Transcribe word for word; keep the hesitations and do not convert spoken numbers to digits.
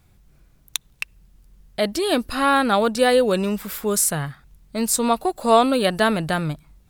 Ɛdeɛn pa na wode ayɛ w'anim fufuo saa? Ntoma kɔkɔɔ no yɛ dame dame.